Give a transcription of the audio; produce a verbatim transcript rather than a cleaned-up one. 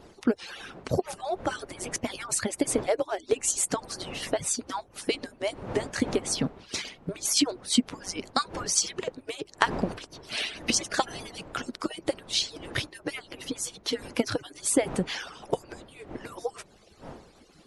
prouvant par des expériences restées célèbres l'existence du fascinant phénomène d'intrication. Mission supposée impossible mais accomplie. Puis il travaille avec Claude Cohen-Tanucci, le prix Nobel de physique quatre-vingt-dix-sept. Au menu, le rôle